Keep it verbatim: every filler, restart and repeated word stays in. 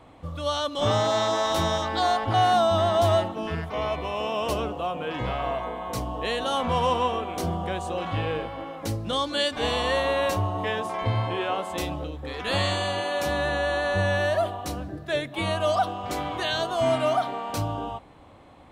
Tu amor, por favor, dame ya el amor que soñé. No me dejes ya sin tu querer. Te quiero, te adoro.